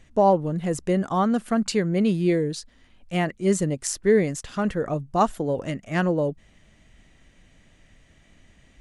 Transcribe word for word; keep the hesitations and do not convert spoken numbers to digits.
Baldwin has been on the frontier many years and is an experienced hunter of buffalo and antelope.